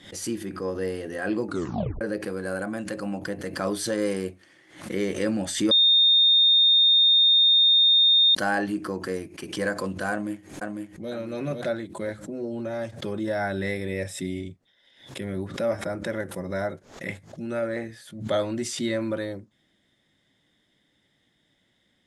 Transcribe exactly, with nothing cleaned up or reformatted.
específico de, de algo que, de que verdaderamente como que te cause eh, emoción, nostálgico, que, que quiera contarme. Bueno, no nostálgico, es como una historia alegre así que me gusta bastante recordar. Es una vez, para un diciembre,